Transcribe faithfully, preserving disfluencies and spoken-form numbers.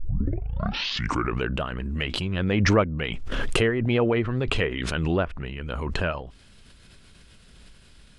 secret of their diamond making, and they drugged me, carried me away from the cave, and left me in the hotel.